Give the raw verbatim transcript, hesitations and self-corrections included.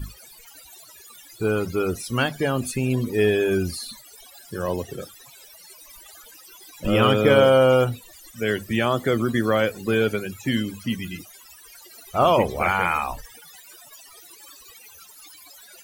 The the SmackDown team is here. I'll look it up. Bianca. Uh, there's Bianca, Ruby Riott, Liv, and then two T B D. Oh wow!